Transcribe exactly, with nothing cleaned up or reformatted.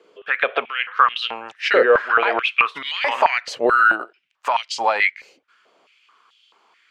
pick up the breadcrumbs and sure. figure out where I, they were supposed to be. My thoughts were thoughts like,